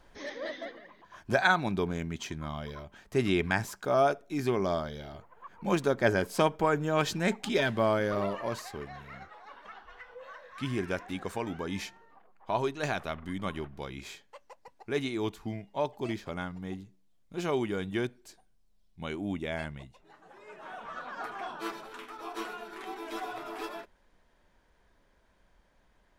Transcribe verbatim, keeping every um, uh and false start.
De elmondom én, mit csinálja. Tegyél meszkát, izolálja. Mosd a kezed szappanja, s ne kiebálja, asszonyom. Kihirdették a faluba is, ha hogy lehet ebből nagyobba is. Legyél otthon, akkor is, ha nem megy. És ha ugyan jött, majd úgy elmegy.